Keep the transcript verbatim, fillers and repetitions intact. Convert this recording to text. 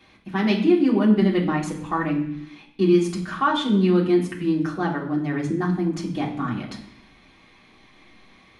If I may give you one bit of advice at parting, it is to caution you against being clever when there is nothing to get by it.